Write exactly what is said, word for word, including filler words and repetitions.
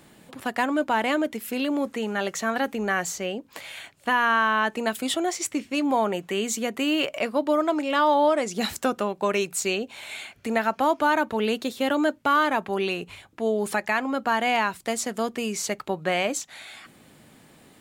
που θα κάνουμε παρέα με τη φίλη μου την Αλεξάνδρα Τινάση. Θα την αφήσω να συστηθεί μόνη της, γιατί εγώ μπορώ να μιλάω ώρες για αυτό το κορίτσι. Την αγαπάω πάρα πολύ και χαίρομαι πάρα πολύ που θα κάνουμε παρέα αυτές εδώ τις εκπομπές.